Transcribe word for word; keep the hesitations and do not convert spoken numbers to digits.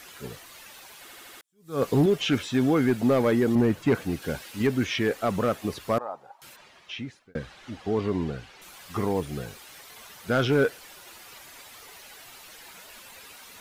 Отсюда лучше всего видна военная техника, едущая обратно с парада. Чистая, ухоженная, грозная. Даже